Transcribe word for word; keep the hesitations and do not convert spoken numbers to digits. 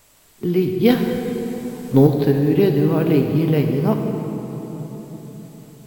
Ligge. Nå tror jeg du har ligget lenge nok.